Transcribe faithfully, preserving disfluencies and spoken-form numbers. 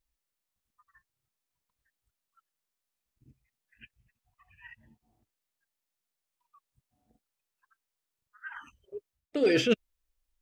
对，是